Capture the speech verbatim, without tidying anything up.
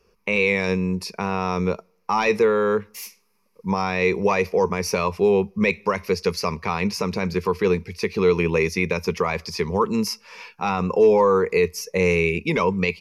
and um, either my wife or myself will make breakfast of some kind. Sometimes if we're feeling particularly lazy, that's a drive to Tim Hortons, um, or it's a, you know, make